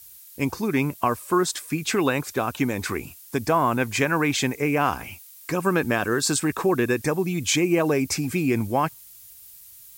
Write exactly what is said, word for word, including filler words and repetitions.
including our first feature-length documentary, The Dawn of Generation A I. Government Matters is recorded at W J L A T V in Washington.